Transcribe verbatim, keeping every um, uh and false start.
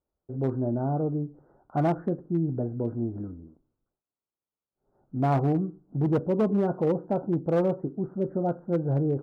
bezbožné národy a na všetkých bezbožných ľudí. Nahum bude podobne ako ostatní proroci usvedčovať svet z hriechu.